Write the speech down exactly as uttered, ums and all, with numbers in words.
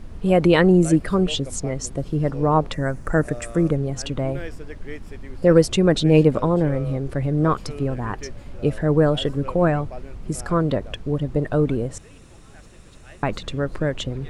He had the uneasy consciousness that he had robbed her of perfect freedom yesterday. There was too much native honor in him for him not to feel that, if her will should recoil, his conduct would have been odious. Right to reproach him.